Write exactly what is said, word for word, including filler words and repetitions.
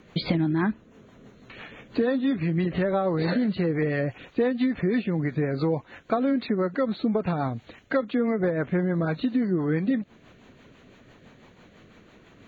있으나 전주 비밀 제가 외진 제배 전주 표시용이 돼서 갈런치가 급 숨바타 급 중업에 표면만 지지고 웬딘